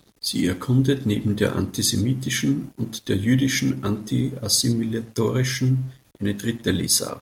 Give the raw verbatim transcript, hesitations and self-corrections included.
Sie erkundet neben der antisemitischen und der jüdischen anti-assimilatorischen eine dritte Lesart.